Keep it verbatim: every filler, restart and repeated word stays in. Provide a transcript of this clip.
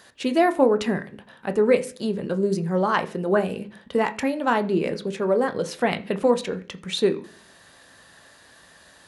She therefore returned, at the risk even of losing her life in the way, to that train of ideas which her relentless friend had forced her to pursue.